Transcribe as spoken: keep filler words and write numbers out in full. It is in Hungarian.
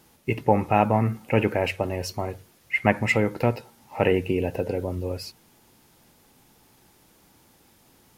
Itt pompában, ragyogásban élsz majd, s megmosolyogtat, ha régi életedre gondolsz.